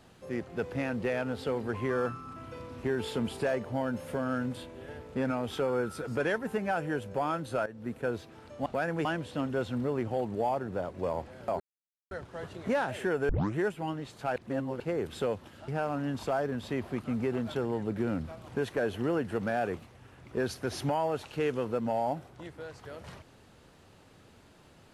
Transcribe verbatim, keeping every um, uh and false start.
The, the pandanus over here. Here's some staghorn ferns. You know, so it's, but everything out here is bonsai because limestone doesn't really hold water that well. Yeah, sure. Here's one of these type inlet caves. So we head on inside and see if we can get into the lagoon. This guy's really dramatic. It's the smallest cave of them all. You first, John.